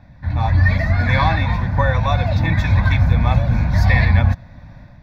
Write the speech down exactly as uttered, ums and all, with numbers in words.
Uh, and the awnings require a lot of tension to keep them up and standing up.